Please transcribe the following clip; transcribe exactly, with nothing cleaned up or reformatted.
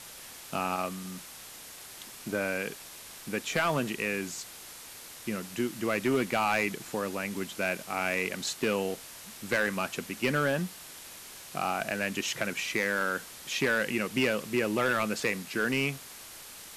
Um, the the challenge is, you know, do do I do a guide for a language that I am still very much a beginner in, uh, and then just kind of share share you know be a be a learner on the same journey